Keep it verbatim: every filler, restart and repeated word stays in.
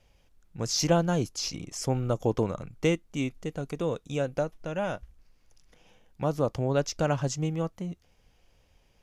もう知らないし、そんなことなんてって言ってたけど、いやだったらまずは友達から始めて